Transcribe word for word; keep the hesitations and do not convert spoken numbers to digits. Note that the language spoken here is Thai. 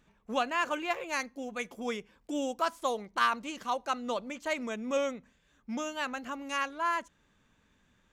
หัวหน้าเขาเรียกให้งานกูไปคุยกูก็ส่งตามที่เขากำหนดไม่ใช่เหมือนมึงมึงอ่ะมันทำงานล่า